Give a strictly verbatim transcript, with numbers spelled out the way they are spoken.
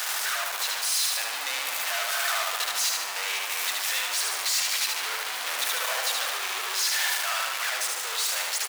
competence, and we may have competence and we may do things that we seek to do every minute, but ultimately it is not because of those things that